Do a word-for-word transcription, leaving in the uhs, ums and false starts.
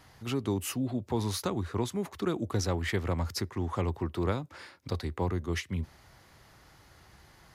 Także do odsłuchu pozostałych rozmów, które ukazały się w ramach cyklu Halo Kultura. Do tej pory gośćmi